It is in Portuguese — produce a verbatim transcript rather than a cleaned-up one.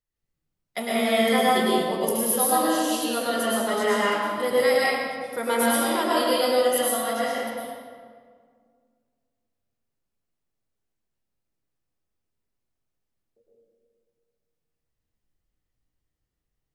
É, trata-se obstrução da justiça na operação Lava Jato, letra E, formação de quadrilha na operação Lava Jato.